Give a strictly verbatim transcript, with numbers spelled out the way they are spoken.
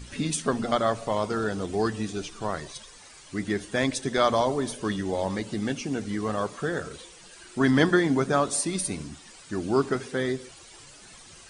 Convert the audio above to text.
Peace from God our Father and the Lord Jesus Christ. We give thanks to God always for you all, making mention of you in our prayers, remembering without ceasing your work of faith,